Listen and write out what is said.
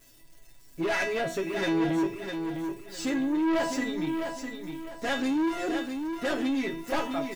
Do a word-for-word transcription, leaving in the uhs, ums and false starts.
يعني يصل إلى المليون. سلمية سلمية تغيير تغيير فقط.